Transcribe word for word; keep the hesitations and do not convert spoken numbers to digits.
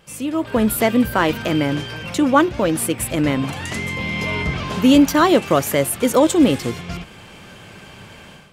zero point seven five millimeters to one point six millimeters. The entire process is automated.